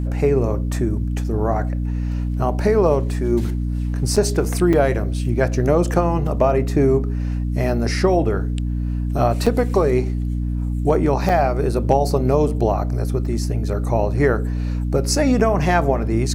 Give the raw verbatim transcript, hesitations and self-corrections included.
payload tube to the rocket. Now, a payload tube consists of three items. You got your nose cone, a body tube, and the shoulder. Uh, typically, what you'll have is a balsa nose block, and that's what these things are called here. But say you don't have one of these,